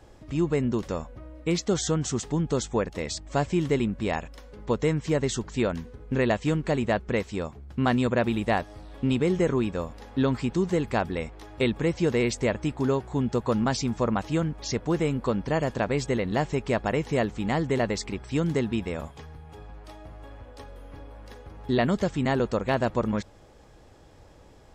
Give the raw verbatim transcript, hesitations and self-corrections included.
Più venduto. Estos son sus puntos fuertes: fácil de limpiar, potencia de succión, relación calidad-precio, maniobrabilidad, nivel de ruido, longitud del cable. El precio de este artículo, junto con más información, se puede encontrar a través del enlace que aparece al final de la descripción del vídeo. La nota final otorgada por nuestro